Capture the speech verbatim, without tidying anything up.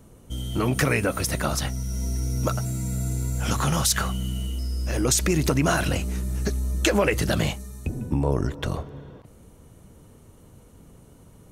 Non credo a queste cose. Ma lo conosco. È lo spirito di Marley. Che volete da me? Molto.